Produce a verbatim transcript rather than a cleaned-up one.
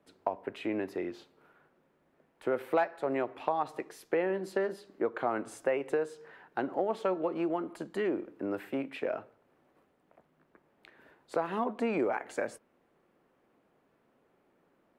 opportunities. To reflect on your past experiences, your current status, and also what you want to do in the future. So how do you access